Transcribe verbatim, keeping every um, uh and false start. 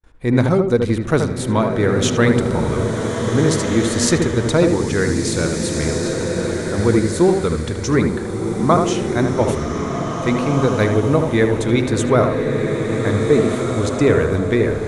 In the hope that his presence might be a restraint upon them, the minister used to sit at the table during his servants' meals, and would exhort them to drink much and often, thinking that they would not be able to eat as well, and beef was dearer than beer.